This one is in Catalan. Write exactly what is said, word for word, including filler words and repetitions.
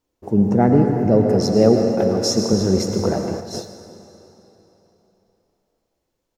Contrari del que es veu en els cicles aristocràtics.